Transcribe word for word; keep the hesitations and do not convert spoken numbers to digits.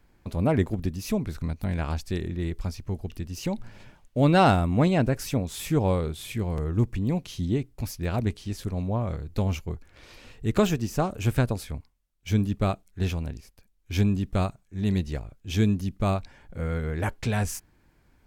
Quand on a les groupes d'édition, puisque maintenant il a racheté les principaux groupes d'édition, on a un moyen d'action sur, euh, sur euh, l'opinion qui est considérable et qui est, selon moi, euh, dangereux. Et quand je dis ça, je fais attention. Je ne dis pas les journalistes, je ne dis pas les médias, je ne dis pas euh, la classe